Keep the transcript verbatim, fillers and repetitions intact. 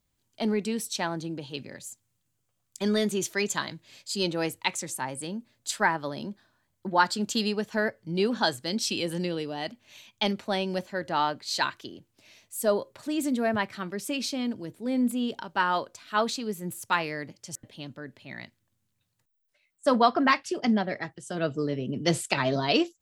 and reduce challenging behaviors. In Lindsay's free time, she enjoys exercising, traveling, watching T V with her new husband, she is a newlywed, and playing with her dog, Shocky. So please enjoy my conversation with Lindsay about how she was inspired to be a pampered parent. So welcome back to another episode of Living the Sky Life.